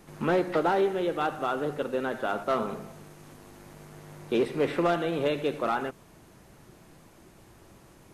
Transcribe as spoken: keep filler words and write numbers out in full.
मैं इब्तिदा ही में ये बात वाज़ेह कर देना चाहता हूं कि इसमें शुबा नहीं है कि कुरान